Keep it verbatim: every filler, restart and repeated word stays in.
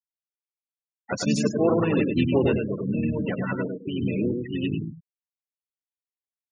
Así se forma el equipo del torneo llamado Pimeus League.